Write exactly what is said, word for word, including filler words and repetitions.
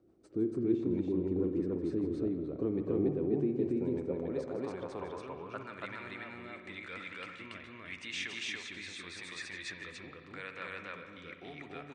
Estoy приличным Европейского Союза. Кроме того, это единственное поле, которое расположено одновременно в берегах реки Дунай. Ведь еще в тысяча восемьсот семьдесят третьем году города и Обуга